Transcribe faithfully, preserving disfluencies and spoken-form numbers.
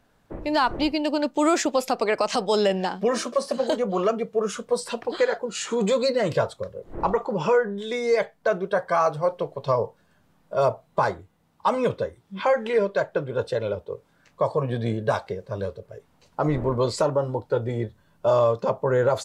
কিন্তু আপনি কিন্তু কোনো পুরুষ উপস্থাপকের কথা বললেন না। পুরুষ উপস্থাপক যে বললাম যে পুরুষ উপস্থাপকের এখন সুযোগই নেই কাজ করার। আমরা খুব হার্ডলি একটা দুটা কাজ হয়তো কোথাও পাই, আমিও তাই, হার্ডলি হয়তো একটা দুটা চ্যানেল হতো, কখনো যদি ডাকে তাহলে হয়তো পাই। আমি বলবো সালমান মুক্তাদির, তারপরে